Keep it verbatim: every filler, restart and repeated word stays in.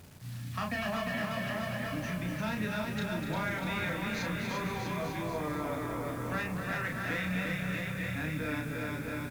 How can I help you? Would you be kind enough to wire me a recent photo of your uh, friend Eric Damien and uh, uh, uh,